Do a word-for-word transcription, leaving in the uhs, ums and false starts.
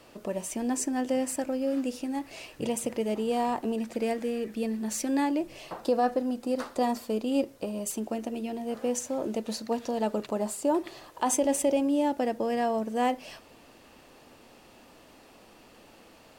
La Corporación Nacional de Desarrollo Indígena y la Secretaría Ministerial de Bienes Nacionales, que va a permitir transferir eh, cincuenta millones de pesos de presupuesto de la corporación hacia la Seremía para poder abordar